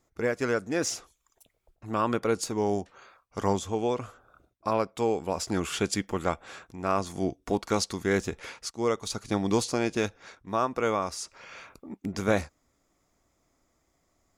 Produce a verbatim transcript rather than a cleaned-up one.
Priatelia, dnes máme pred sebou rozhovor, ale to vlastne už všetci podľa názvu podcastu viete. Skôr ako sa k nemu dostanete, mám pre vás dve